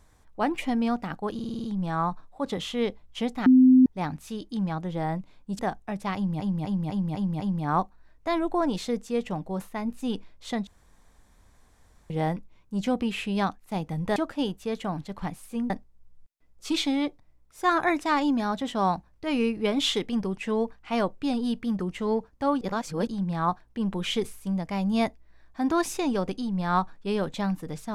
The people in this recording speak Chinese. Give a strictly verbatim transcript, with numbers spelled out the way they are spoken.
完全没有打过疫苗，或者是只打两剂疫苗的人，你的二价疫苗疫苗疫苗疫苗疫苗疫苗。但如果你是接种过三剂甚至人，你就必须要再等等，就可以接种这款新的。其实像二价疫苗这种对于原始病毒株还有变异病毒株都有到所谓疫苗，并不是新的概念，很多现有的疫苗也有这样子的效